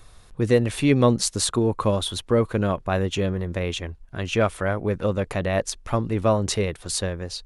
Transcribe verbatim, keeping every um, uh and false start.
Within a few months the school course was broken up by the German invasion, and Joffre, with other cadets, promptly volunteered for service.